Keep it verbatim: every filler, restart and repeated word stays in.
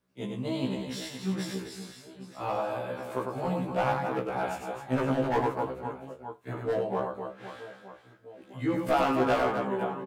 in name excuses uh, for going back to the past, and it won't work. It won't work. You found it out.